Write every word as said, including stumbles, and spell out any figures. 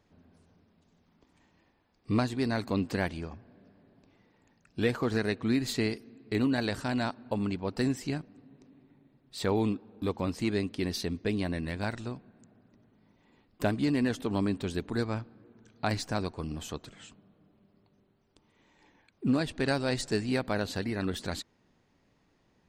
Más bien al contrario, lejos de recluirse en una lejana omnipotencia, según lo conciben quienes se empeñan en negarlo, también en estos momentos de prueba ha estado con nosotros. No ha esperado a este día para salir a nuestras